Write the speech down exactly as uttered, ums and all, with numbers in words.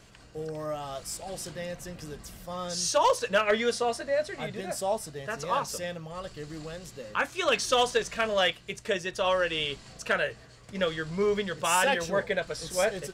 or uh, salsa dancing because it's fun. Salsa? Now, are you a salsa dancer? Do you I've do been that? salsa dancing. That's yeah, awesome. Santa Monica every Wednesday. I feel like salsa is kind of like it's because it's already it's kind of you know you're moving your body, you're working up a sweat. It's, it's,